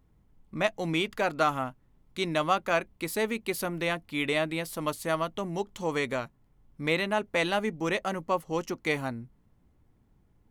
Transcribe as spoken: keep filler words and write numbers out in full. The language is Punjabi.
ਮੈਂ ਉਮੀਦ ਕਰਦਾ ਹਾਂ ਕਿ ਨਵਾਂ ਘਰ ਕਿਸੇ ਵੀ ਕਿਸਮ ਦਿਆਂ ਕੀੜਿਆਂ ਦੀਆਂ ਸਮੱਸਿਆਵਾਂ ਤੋਂ ਮੁਕਤ ਹੋਵੇਗਾ। ਮੇਰੇ ਨਾਲ ਪਹਿਲਾਂ ਵੀ ਬੁਰੇ ਅਨੁਭਵ ਹੋ ਚੁੱਕੇ ਹਨ।